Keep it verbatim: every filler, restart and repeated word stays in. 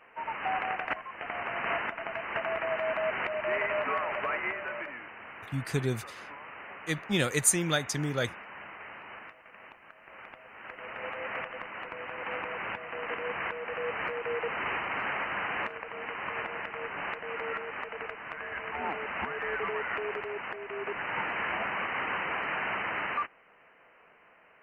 You could have, it, you know, it seemed like to me like